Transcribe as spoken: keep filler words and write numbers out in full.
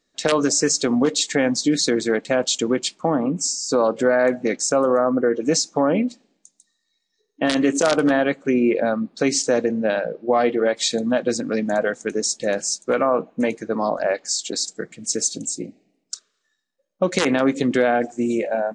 tell the system which transducers are attached to which points. So I'll drag the accelerometer to this point, and it's automatically um, placed that in the Y direction. That doesn't really matter for this test, but I'll make them all X just for consistency. Okay, now we can drag the uh,